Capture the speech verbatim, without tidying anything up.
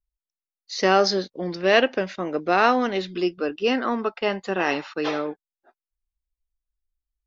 Sels it ûntwerpen fan gebouwen is blykber gjin ûnbekend terrein foar jo.